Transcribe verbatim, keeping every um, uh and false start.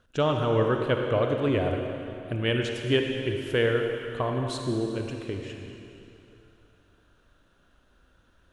John, however, kept doggedly at it and managed to get a fair, common school education.